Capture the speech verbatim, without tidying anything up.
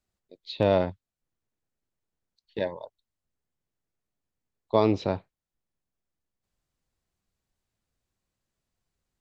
अच्छा। क्या बात। कौन सा?